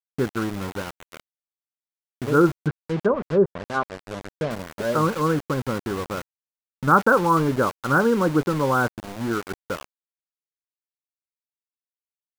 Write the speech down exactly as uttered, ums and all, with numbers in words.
kids are eating those apples. Those they don't taste like apples, I understand that, right? Let me, let me explain something to you real fast. Not that long ago, and I mean like within the last year or so,